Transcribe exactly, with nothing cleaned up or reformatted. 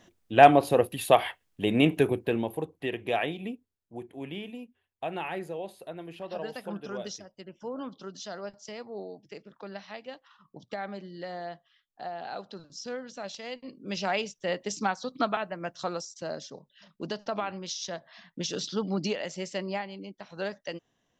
لا، ما تصرفتيش صح، لان انت كنت المفروض ترجعي لي وتقولي لي انا عايز اوصل، انا مش هقدر حضرتك ما اوصله بتردش دلوقتي. على التليفون، وما بتردش على الواتساب، وبتقفل كل حاجة، وبتعمل اوت اوف سيرفيس عشان مش عايز ت- تسمع صوتنا بعد ما تخلص آه، شغل. وده طبعا مش مش اسلوب مدير اساسا، يعني ان انت حضرتك